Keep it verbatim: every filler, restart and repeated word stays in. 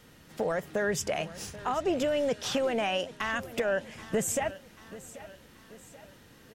for Thursday. I'll be doing the Q and A after the set.